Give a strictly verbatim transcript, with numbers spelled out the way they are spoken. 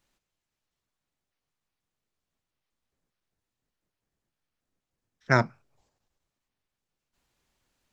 ครับ